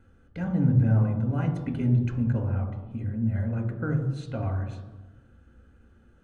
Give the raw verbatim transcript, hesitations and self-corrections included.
Down in the valley, the lights begin to twinkle out here and there like Earth stars.